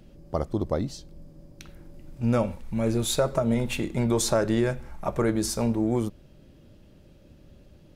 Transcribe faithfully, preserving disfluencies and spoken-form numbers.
para todo o país? Não, mas eu certamente endossaria a proibição do uso